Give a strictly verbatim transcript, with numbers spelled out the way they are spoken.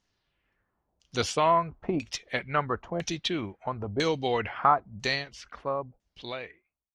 The song peaked at number twenty-two on the Billboard Hot Dance Club Play.